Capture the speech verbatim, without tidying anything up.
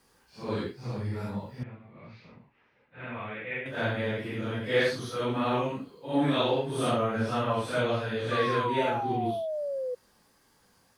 Se oli, se oli hieno, hieno kanssa. Tämä oli erittäin mielenkiintoinen keskustelu. Mä haluan omilla loppusanoilla sanoa sellaisen, jos ei se ole vielä tullut